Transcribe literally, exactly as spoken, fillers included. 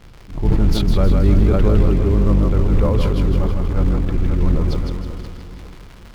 Koblenz sind zwei Regenlager, Regionen, wo man da gute Ausschüsse machen kann und die Region dazu.